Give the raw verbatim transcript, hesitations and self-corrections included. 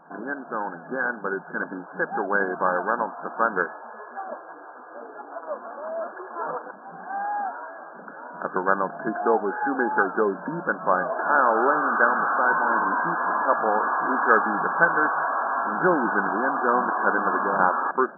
the end zone again, but it's going to be tipped away by a Reynolds defender. After Reynolds takes over, Shoemaker goes deep and finds Kyle Lane down the sideline. He beats a couple H R V defenders and goes into the end zone to cut into the gap. First